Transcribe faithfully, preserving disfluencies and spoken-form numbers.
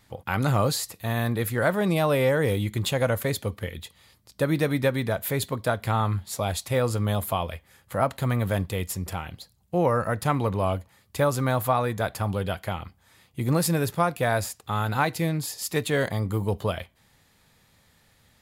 I'm the host, and if you're ever in the L A area, you can check out our Facebook page. It's w w w dot facebook dot com slash tales of male folly for upcoming event dates and times, or our Tumblr blog, tales of male folly dot tumblr dot com. You can listen to this podcast on iTunes, Stitcher, and Google Play.